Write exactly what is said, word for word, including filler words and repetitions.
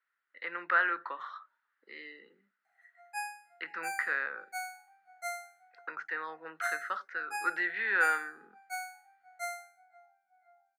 et non pas le corps. Et, et donc, euh, donc c'était une rencontre très forte. Au début, euh,